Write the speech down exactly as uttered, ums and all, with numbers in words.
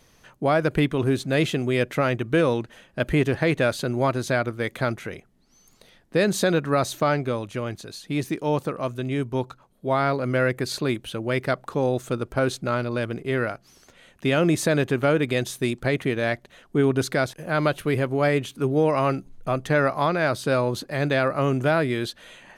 Why the people whose nation we are trying to build appear to hate us and want us out of their country. Then Senator Russ Feingold joins us. He is the author of the new book, While America Sleeps, a wake-up call for the post nine eleven era. The only Senate to vote against the Patriot Act, we will discuss how much we have waged the war on, on terror on ourselves and our own values,